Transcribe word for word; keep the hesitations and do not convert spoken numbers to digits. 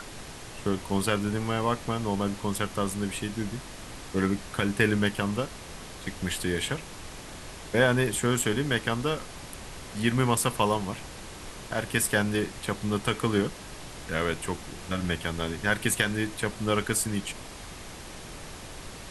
Şöyle konser dediğime bakma, normal bir konser tarzında bir şey değil. Böyle bir kaliteli mekanda çıkmıştı Yaşar. Ve yani şöyle söyleyeyim, mekanda yirmi masa falan var. Herkes kendi çapında takılıyor. Evet, çok güzel bir mekanda. Hani herkes kendi çapında rakısını içiyor.